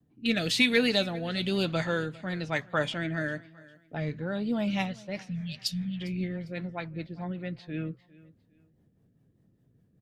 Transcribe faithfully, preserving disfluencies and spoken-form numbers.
You know, she really doesn't wanna do it, but her friend is, like, pressuring her, like, "Girl, you ain't had sex in, like, two hundred years," and it's like, "Bitch, it's only been two."